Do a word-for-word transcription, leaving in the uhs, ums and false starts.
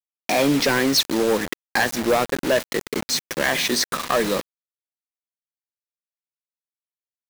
Engines roared as the rocket lifted its precious cargo.